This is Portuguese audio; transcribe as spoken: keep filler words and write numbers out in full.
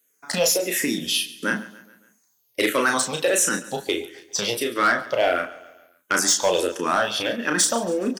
criação de filhos, né? Ele falou um negócio muito interessante, porque se a gente vai para as escolas atuais, né, elas estão muito